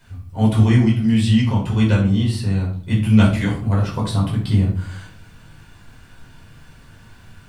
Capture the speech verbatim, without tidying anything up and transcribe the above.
Entouré, oui, de musique, entouré d'amis c'est, et de nature. Voilà, je crois que c'est un truc qui est...